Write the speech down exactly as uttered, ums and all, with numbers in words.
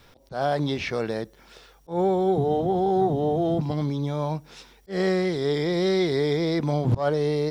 Montagne et Cholette, oh, oh, oh, oh, mon mignon, et, et, et mon valet.